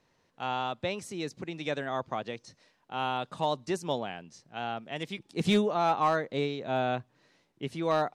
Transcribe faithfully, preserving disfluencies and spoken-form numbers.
uh, Banksy is putting together an art project uh, called Dismaland. Um, and if you if you uh, are a uh, if you are